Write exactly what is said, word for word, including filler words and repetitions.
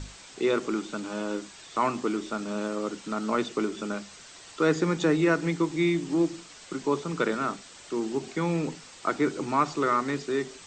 Air pollution है, sound pollution है और इतना नॉइस पोल्यूशन है। तो ऐसे में चाहिए आदमी को कि वो प्रिकॉशन करे ना, तो वो क्यों आखिर मास्क लगाने से